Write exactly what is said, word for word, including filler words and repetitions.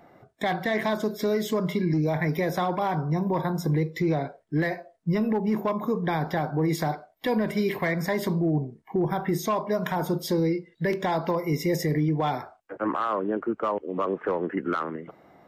การจ่ายค่าชดเชยส่วนที่เหลือให้แก่ชาวบ้านยังบ่ทันสำเร็จเทื่อและยังบ่มีความคืบหน้าจากบริษัทเจ้าหน้าที่แขวงไชสมบูรณ์ผู้รับผิดชอบเรื่องค่าชดเชยได้กล่าวต่อเอเชียเสรีว่าทำอ้าวยังคือเก่าบางช่วงทิศหลังนี่